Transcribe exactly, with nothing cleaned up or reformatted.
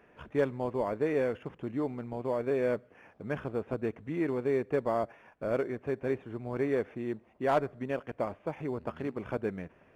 اختيار الموضوع هذايا شفتوا اليوم من الموضوع هذايا ماخذ صدى كبير، وهذا تابع رؤية سيد رئيس الجمهورية في إعادة بناء القطاع الصحي وتقريب الخدمات.